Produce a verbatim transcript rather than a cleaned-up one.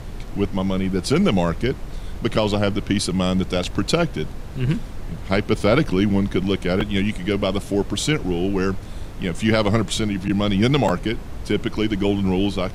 with my money that's in the market because I have the peace of mind that that's protected. Mm-hmm. Hypothetically, one could look at it, you know, you could go by the four percent rule where, you know, if you have one hundred percent of your money in the market, typically the golden rule is I